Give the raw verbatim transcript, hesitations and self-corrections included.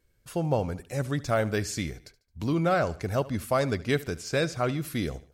moment every time they see it. Blue Nile can help you find the gift that says how you feel.